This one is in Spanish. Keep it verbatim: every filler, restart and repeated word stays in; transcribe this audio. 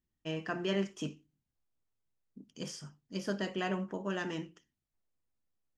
eh, cambiar el chip. Eso, eso te aclara un poco la mente.